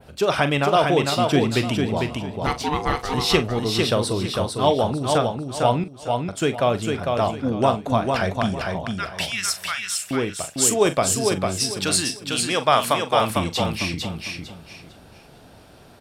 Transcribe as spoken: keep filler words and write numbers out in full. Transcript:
就还没拿到货期就已经被订光，被订光，现货都是销售一销售，然后网络上网络上黄最高已经喊到五万块台币台币啊。数位版数位版数位版是什么？就是就是没有办法放光碟进去进去。